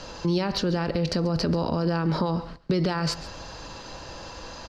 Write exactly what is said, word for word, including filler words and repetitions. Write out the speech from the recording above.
نیت رو در ارتباط با آدم‌ها به دست